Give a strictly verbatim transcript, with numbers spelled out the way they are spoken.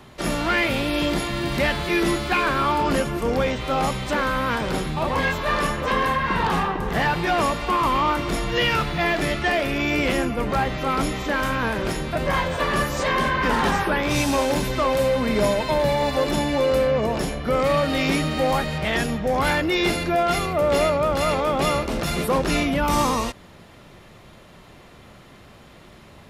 Rain, get you down, it's a waste of time. A waste of time. Have your fun, live every day in the bright sunshine. The bright sunshine. It's the same old story all over the world. Girl needs boy and boy needs girl. So be young.